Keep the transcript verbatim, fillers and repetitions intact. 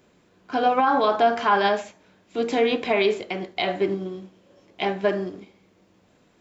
Colora Water Colours Furtere Paris and Avene Avene